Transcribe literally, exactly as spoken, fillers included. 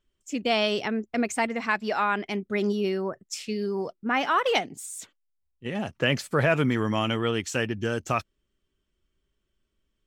today. I'm, I'm excited to have you on and bring you to my audience. Yeah, thanks for having me, Romano. Really excited to talk